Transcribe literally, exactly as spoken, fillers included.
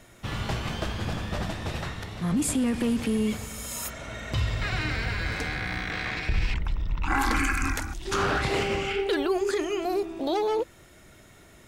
Mommy's here, baby. Tulungan mo ko.